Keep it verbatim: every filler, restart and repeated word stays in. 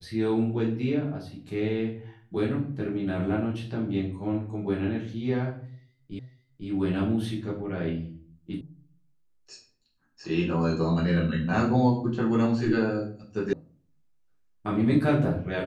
Ha sido un buen día, así que bueno, terminar la noche también con, con buena energía y buena música por ahí. Y Sí, no, de todas maneras, no hay nada como escuchar buena música antes de... a mí me encanta, realmente.